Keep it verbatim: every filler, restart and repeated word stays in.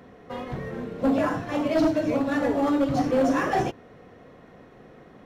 Porque a, a igreja foi formada com a ordem de Deus. Ah, mas